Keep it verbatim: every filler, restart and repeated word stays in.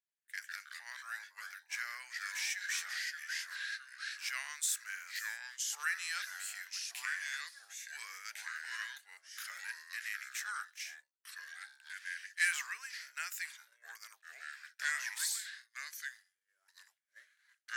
get them pondering whether Joe, the shoe shine, John Smith, or any other human can or would, quote-unquote, cut it in any church. It is really nothing more than a roll of the dice.